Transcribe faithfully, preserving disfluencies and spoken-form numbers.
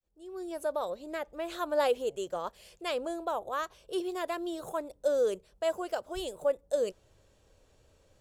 นี่มึงยังจะบอกว่าพี่นัทไม่ทำอะไรผิดอีกเหรอไหนมึงบอกว่าอีพี่นัทมีคนอื่นไปคุยกับผู้หญิงคนอื่น